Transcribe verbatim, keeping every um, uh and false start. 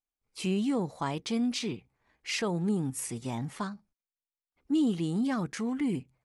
菊幼怀真志，受命此言方。密林药珠绿，